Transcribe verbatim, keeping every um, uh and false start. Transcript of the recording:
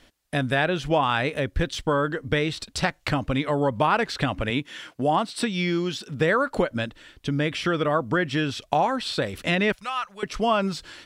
And that is why a Pittsburgh-based tech company, a robotics company, wants to use their equipment to make sure that our bridges are safe. And if not, which ones